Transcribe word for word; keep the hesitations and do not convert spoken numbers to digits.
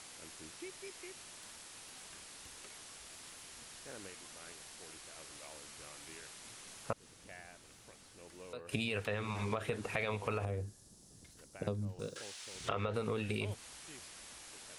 Unseen. Beep, beep, beep. Kind of maybe buying a forty thousand dollar John Deere. With a cab and a front snowblower. كبير فاهم واخد حاجة من كل حاجة. طب عامة قول لي ايه؟